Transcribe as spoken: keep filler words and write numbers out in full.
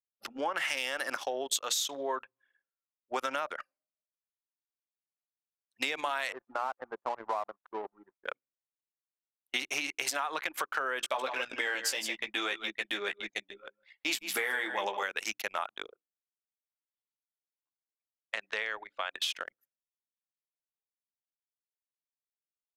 one hand and holds a sword with another. Nehemiah is not in the Tony Robbins School of Leadership. He, he, he's not looking for courage by looking in the mirror and saying, you can do it, you can do it, you can do it. He's very well aware that he cannot do it. And there we find his strength.